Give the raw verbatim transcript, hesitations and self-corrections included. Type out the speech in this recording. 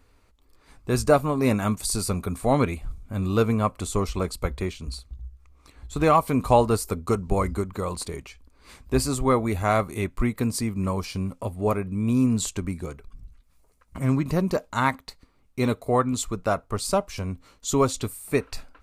There's definitely an emphasis on conformity and living up to social expectations. So they often call this the good boy, good girl stage. This is where we have a preconceived notion of what it means to be good. And we tend to act in accordance with that perception so as to fit